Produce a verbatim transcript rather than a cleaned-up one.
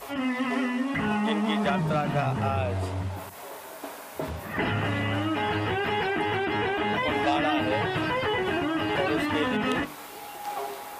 इनकी यात्रा का आज बड़ा है और उसके लिए